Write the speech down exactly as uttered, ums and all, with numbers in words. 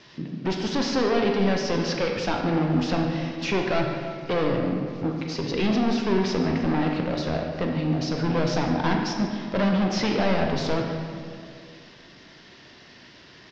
Hvis du så sidder i det her selskab sammen med nogen, som trigger øh, ensomhedsfølelse, men for mig kan det også være, den hænger selvfølgelig også sammen med angsten, hvordan håndterer jeg det så?